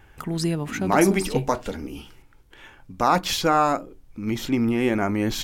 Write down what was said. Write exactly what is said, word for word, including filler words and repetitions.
Majú byť opatrní. Báť sa, myslím, nie je na mieste.